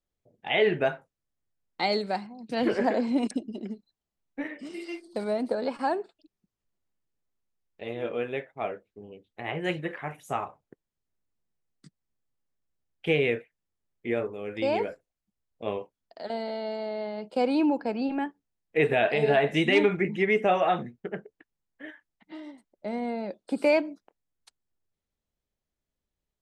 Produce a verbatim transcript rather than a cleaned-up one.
علبة. علبة. طب انت قولي حرف. ايه اقول لك حرف، ماشي. انا عايز اديك حرف صعب. كيف. يلا وريني كيف. بقى. اه. آه... كريم وكريمة. ايه ده ايه ده، آه... انت دايما بتجيبي توأم. آه... كتاب.